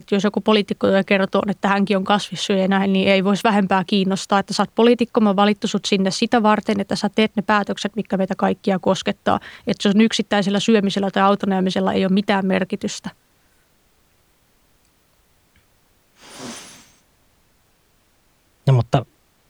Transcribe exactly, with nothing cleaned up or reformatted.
Jos joku poliitikko kertoo, että hänkin on kasvissyöjä ja näin, niin ei voisi vähempää kiinnostaa, että sä oot poliitikko, mä oon valittu sut sinne sitä varten, että sä teet ne päätökset, mitkä meitä kaikkia koskettaa. Että se on yksittäisellä syömisellä tai autonomisella ei ole mitään merkitystä. No mutta